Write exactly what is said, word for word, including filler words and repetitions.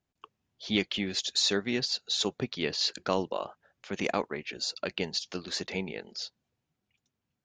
He accused Servius Sulpicius Galba for the outrages against the Lusitanians.